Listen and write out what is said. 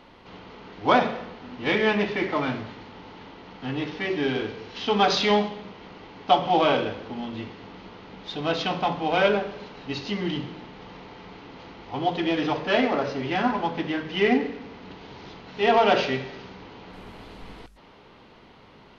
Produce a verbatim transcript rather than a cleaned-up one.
Ouais, il y a eu un effet quand même. Un effet de sommation temporelle, comme on dit. Sommation temporelle des stimuli. Remontez bien les orteils, voilà, c'est bien. Remontez bien le pied et relâchez.